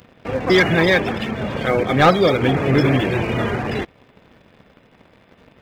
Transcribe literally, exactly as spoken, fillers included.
တရားခံရဲ့အများစုကလည်းမိန်ပုံလေးသမီးတွေ